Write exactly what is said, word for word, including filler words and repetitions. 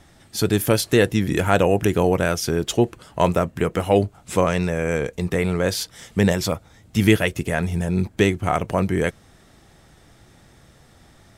Så det er først der, de har et overblik over deres uh, trup, om der bliver behov for en, uh, en Daniel Vass. Men altså, de vil rigtig gerne hinanden, begge parter. Brøndby er